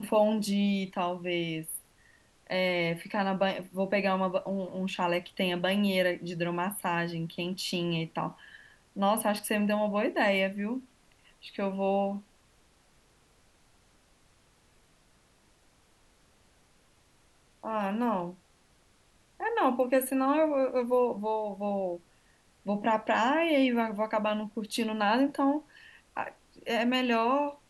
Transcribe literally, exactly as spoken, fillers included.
fondue, talvez. É, ficar na ba... Vou pegar uma ba- um, um chalé que tenha banheira de hidromassagem quentinha e tal. Nossa, acho que você me deu uma boa ideia, viu? Acho que eu vou. Ah, não. É não, porque senão eu, eu eu vou, vou, vou, vou pra praia e vai- vou acabar não curtindo nada, então ah, é melhor.